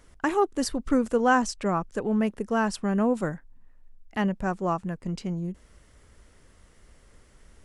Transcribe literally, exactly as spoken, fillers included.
I hope this will prove the last drop that will make the glass run over, Anna Pavlovna continued.